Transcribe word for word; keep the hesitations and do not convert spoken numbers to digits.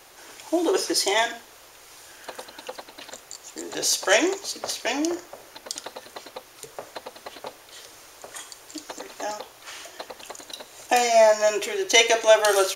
hold it with this hand through this spring. See the spring there? There we go. And then through the take-up lever, let's